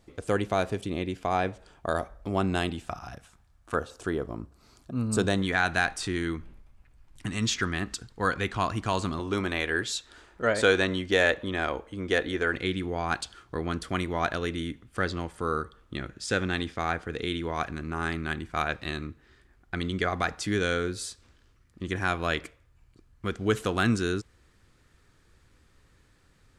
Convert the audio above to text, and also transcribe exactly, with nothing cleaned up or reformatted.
a thirty-five, fifty, and eighty-five are one ninety-five for three of them. Mm-hmm. So then you add that to an instrument, or they call he calls them illuminators. Right. So then you get, you know, you can get either an eighty watt or one twenty watt L E D Fresnel for, you know, seven ninety-five for the eighty watt and the nine ninety-five. And I mean, you can go out and buy two of those. You can have like with with the lenses.